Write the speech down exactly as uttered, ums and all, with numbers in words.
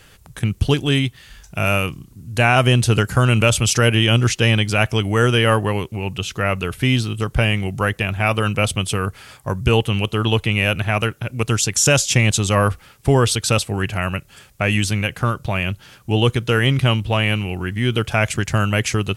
completely uh, dive into their current investment strategy, understand exactly where they are. We'll, we'll describe their fees that they're paying. We'll break down how their investments are are built and what they're looking at and how their what their success chances are for a successful retirement by using that current plan. We'll look at their income plan. We'll review their tax return, make sure that